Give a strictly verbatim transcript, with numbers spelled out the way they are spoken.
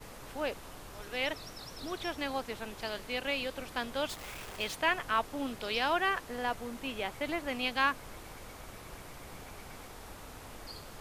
fue volver. Muchos negocios han echado el cierre y otros tantos están a punto. Y ahora la puntilla se les deniega